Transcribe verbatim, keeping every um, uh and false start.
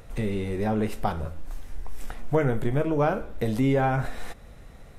eh, de habla hispana. Bueno, en primer lugar, el día